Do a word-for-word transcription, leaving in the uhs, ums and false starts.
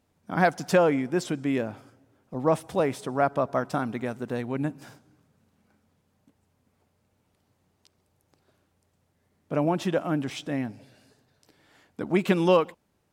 I have to tell you, this would be a, a rough place to wrap up our time together today, wouldn't it? But I want you to understand that we can look